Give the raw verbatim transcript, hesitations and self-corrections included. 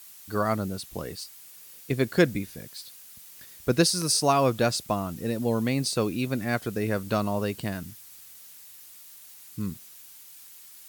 ground in this place, if it could be fixed. But this is the Slough of Despond, and it will remain so even after they have done all they can. Hmm.